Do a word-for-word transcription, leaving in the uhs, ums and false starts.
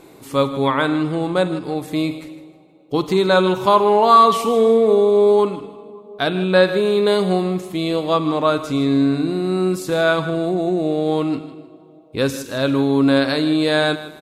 يؤفك عنه من أفك قتل الخراصون الذين هم في غمرة ساهون يسألون أيان